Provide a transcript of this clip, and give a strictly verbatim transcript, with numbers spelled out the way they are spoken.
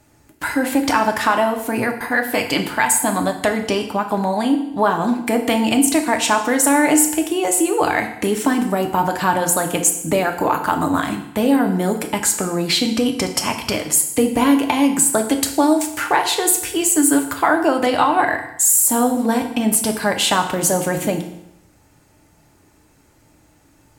Perfect avocado for your perfect impress them on the third date guacamole? Well, good thing Instacart shoppers are as picky as you are. They find ripe avocados like it's their guac on the line. They are milk expiration date detectives. They bag eggs like the twelve precious pieces of cargo they are. So let Instacart shoppers overthink